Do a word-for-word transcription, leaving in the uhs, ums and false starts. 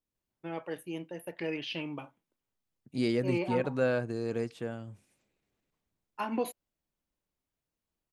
nueva presidenta esa Claudia Sheinbaum. ¿Y ella es de Eh, izquierda, de derecha? ambos